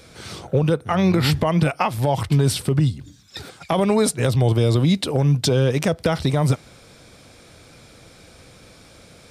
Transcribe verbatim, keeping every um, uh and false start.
Und das mhm. angespannte Abwarten ist vorbei. Aber nun ist erstmal wer so weit und äh, ich hab gedacht, die ganze